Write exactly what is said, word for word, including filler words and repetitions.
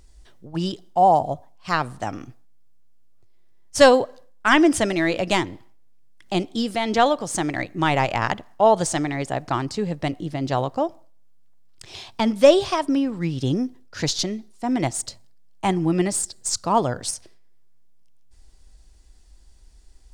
We all have them. So I'm in seminary again, an evangelical seminary, might I add. All the seminaries I've gone to have been evangelical. And they have me reading Christian feminist and womanist scholars.